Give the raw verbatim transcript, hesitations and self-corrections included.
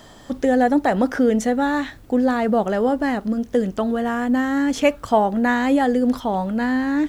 กูเตือนแล้วตั้งแต่เมื่อคืนใช่ป่ะกูไลน์บอกแล้วว่าแบบมึงตื่นตรงเวลานะเช็คของนะอย่าลืมของนะ